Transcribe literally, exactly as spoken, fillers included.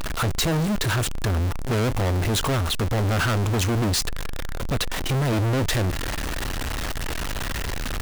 I tell you to have done," whereupon his grasp upon her hand was released, but he made no attempt